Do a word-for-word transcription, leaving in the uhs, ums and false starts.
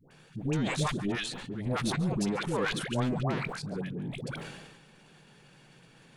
During sausages, we have some points in the forest which the blacks have been eaten.